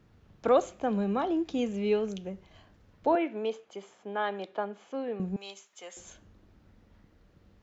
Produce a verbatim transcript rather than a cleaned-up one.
Просто мы маленькие звезды. Пой вместе с нами, танцуем вместе с...